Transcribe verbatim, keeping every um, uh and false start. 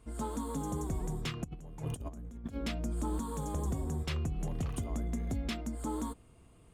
One more time.